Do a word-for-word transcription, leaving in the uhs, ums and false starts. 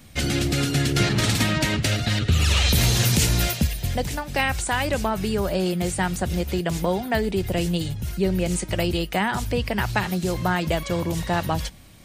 នៅក្នុងការផ្សាយរបស់ V O A នៅសាមសិបនាទីដំបូងនៅរាត្រីនេះយើងមានសេចក្តីរាយការណ៍អំពីគណៈបកនយោបាយដែលចូលរួមការបោះ